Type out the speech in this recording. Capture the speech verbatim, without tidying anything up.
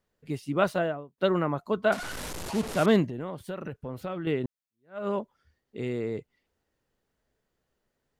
que si vas a adoptar una mascota, justamente, ¿no? Ser responsable en el cuidado, eh,